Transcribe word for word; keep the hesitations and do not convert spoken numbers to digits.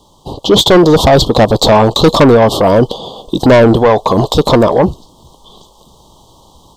just under the Facebook avatar and click on the iframe. It's named welcome, click on that one.